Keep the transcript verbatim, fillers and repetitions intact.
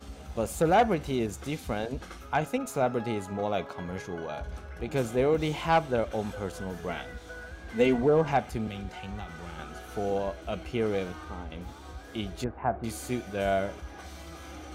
But celebrity is different. I think celebrity is more like commercial work because they already have their own personal brand. They will have to maintain that brand for a period of time. It just have to suit their